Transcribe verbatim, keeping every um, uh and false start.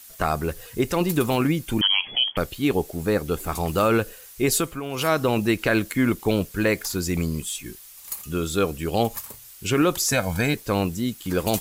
table, étendit devant lui tout le papier recouvert de farandole et se plongea dans des calculs complexes et minutieux. Deux heures durant, je l'observais tandis qu'il remplissait